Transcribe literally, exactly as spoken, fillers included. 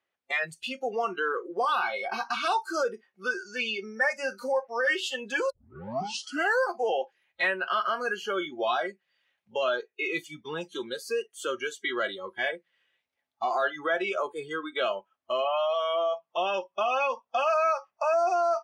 And people wonder, why? H how could the, the mega corporation do this? It's terrible! And I I'm going to show you why, but if you blink, you'll miss it, so just be ready, okay? Uh, are you ready? Okay, here we go. Oh, oh, oh, oh, oh!